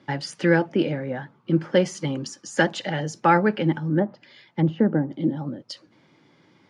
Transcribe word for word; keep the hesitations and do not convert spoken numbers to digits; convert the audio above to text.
lives throughout the area in place names such as Barwick in Elmet and Sherburn in Elmet.